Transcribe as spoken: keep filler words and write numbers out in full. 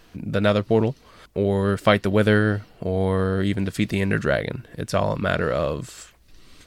the Nether Portal, or fight the Wither, or even defeat the Ender Dragon. It's all a matter of